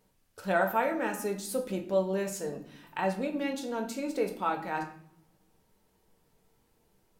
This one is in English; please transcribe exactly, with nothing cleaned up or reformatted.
Clarify your message so people listen. As we mentioned on Tuesday's podcast,